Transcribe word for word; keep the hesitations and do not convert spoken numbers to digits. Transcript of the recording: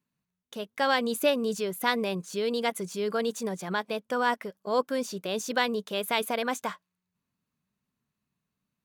結果はにせんにじゅうさんねんじゅうにがつじゅうごにちのジャマネットワークオープン誌電子版に掲載されました。